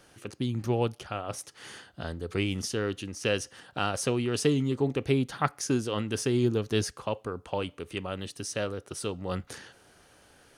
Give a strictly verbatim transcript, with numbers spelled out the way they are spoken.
if it's being broadcast. And the brain surgeon says, uh, so you're saying you're going to pay taxes on the sale of this copper pipe if you manage to sell it to someone?